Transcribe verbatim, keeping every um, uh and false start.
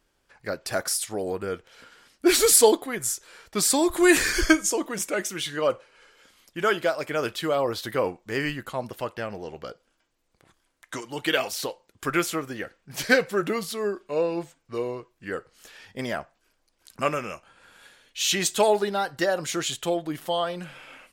I got texts rolling in. This is Soul Queen's. The Soul Queen. Soul Queen's texting me. She's going, you know, you got like another two hours to go. Maybe you calm the fuck down a little bit. Good looking out. So, producer of the year. Producer of the year. Anyhow. No, no, no, no. She's totally not dead. I'm sure she's totally fine.